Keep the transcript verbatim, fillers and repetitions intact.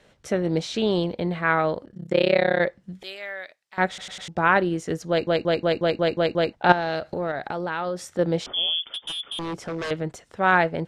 to the machine, and how their their actual bodies is like like like like like like like like uh or allows the machine to live and to thrive. And